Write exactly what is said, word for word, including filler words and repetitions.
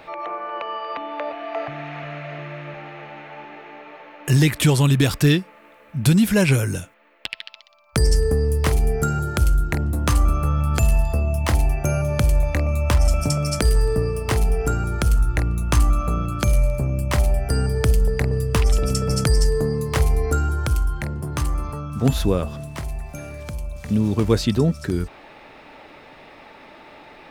Lectures en liberté, Denis Flageol. Bonsoir. Nous revoici donc